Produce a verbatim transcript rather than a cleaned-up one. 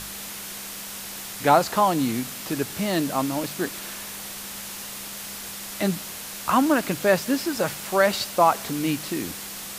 God is calling you to depend on the Holy Spirit. And I'm going to confess, this is a fresh thought to me too.